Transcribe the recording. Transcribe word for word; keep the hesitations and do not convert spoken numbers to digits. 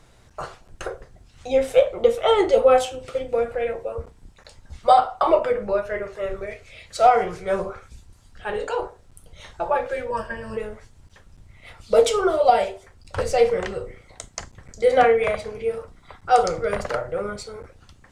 Your fan, the fans that watch Pretty Boy Fredo go. My, I'm a Pretty Boy Fredo fan, bro. So I already know how this go. I watch Pretty Boy Fredo with him. But you know, like, let's say for look, this is not a reaction video. I was gonna really start doing something.